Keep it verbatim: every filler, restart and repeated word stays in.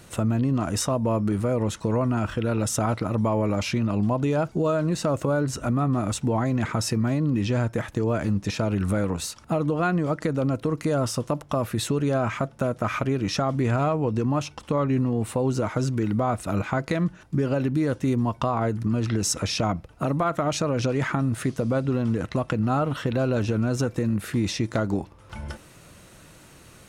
ثمانين إصابة بفيروس كورونا خلال الساعات الأربع والعشرين الماضية، ونيو ساوث ويلز أمام أسبوعين حاسمين لجهة احتواء انتشار الفيروس. أردوغان يؤكد أن تركيا ستبقى في سوريا حتى تحرير شعبها، ودمشق تعلن فوز حزب البعث الحاكم بغالبية مقاعد مجلس الشعب. أربعة عشر جريحا في تبادل لإطلاق النار خلال جنازة في شيكاغو.